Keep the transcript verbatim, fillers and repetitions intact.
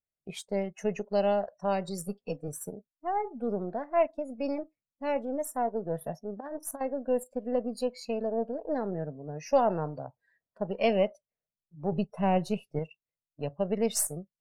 işte çocuklara tacizlik edilsin. Her durumda herkes benim tercihime saygı göstersin. Ben saygı gösterilebilecek şeyler olduğuna inanmıyorum bunlara. Şu anlamda. Tabii evet, bu bir tercihtir. Yapabilirsin.